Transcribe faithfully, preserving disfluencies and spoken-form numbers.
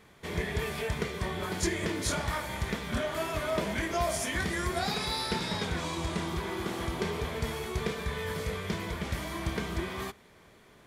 ทีมชาตินี่ก็เสียงอยู่แล้ว